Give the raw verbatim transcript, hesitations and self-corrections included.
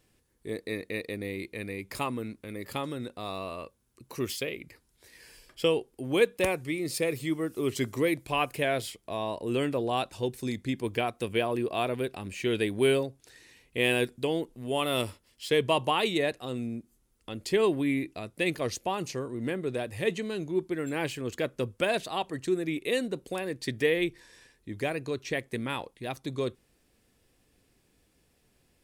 in, in, in a in a common in a common uh, crusade. So with that being said, Hubert, it was a great podcast. Uh, learned a lot. Hopefully people got the value out of it. I'm sure they will. And I don't want to say bye-bye yet on, until we uh, thank our sponsor. Remember that Hegemon Group International has got the best opportunity in the planet today. You've got to go check them out. You have to go